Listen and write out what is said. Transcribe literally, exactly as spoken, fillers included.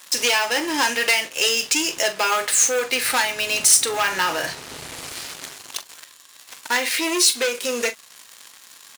to the oven, one hundred eighty, about forty-five minutes to one hour. I finished baking the